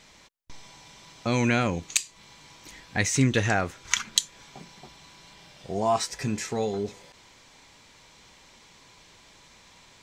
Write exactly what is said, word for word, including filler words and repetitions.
Oh no. I seem to have lost control.